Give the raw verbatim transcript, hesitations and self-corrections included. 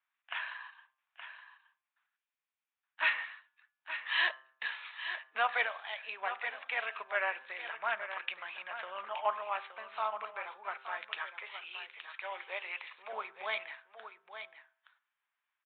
No, pero eh, igual no, tienes pero, que recuperarte de la mano, porque imagínate, o no, o no has pensado en volver a jugar pádel. Claro que sí, tienes que volver, eres muy buena, muy buena.